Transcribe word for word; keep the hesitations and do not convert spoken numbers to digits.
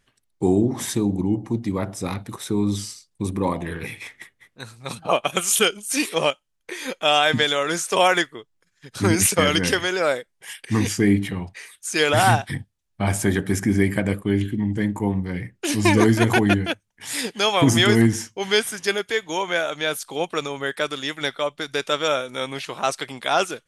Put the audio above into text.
Ou seu grupo de WhatsApp com seus os brother, velho. Nossa senhora. Ah, é melhor o histórico. O É, histórico é velho. melhor. Não sei, tchau. Será? Nossa, eu já pesquisei cada coisa que não tem como, velho. Os dois é ruim, velho. Não, mas o Os meu, dois. o meu esse dia não pegou minha- minhas compras no Mercado Livre, né? Que eu tava no, no churrasco aqui em casa.